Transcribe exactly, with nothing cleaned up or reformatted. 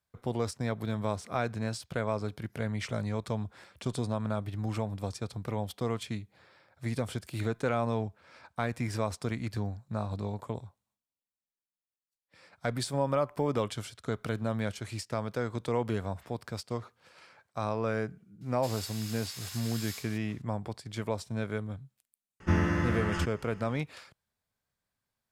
Podlesný a budem vás aj dnes prevázať pri premýšľaní o tom, čo to znamená byť mužom v dvadsiatom prvom storočí. Vítam všetkých veteránov, aj tých z vás, ktorí idú náhodou okolo. Aj by som vám rád povedal, čo všetko je pred nami a čo chystáme, tak ako to robievam v podcastoch, ale naozaj som dnes v múde, kedy mám pocit, že vlastne nevieme, nevieme, čo je pred nami.